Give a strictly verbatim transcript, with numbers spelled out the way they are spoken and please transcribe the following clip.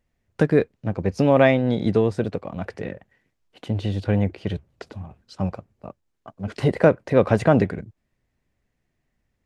全くなんか別のラインに移動するとかはなくて、一日中鶏肉切るってのは寒かった。あなんか手、手が、手がかじかんでくる。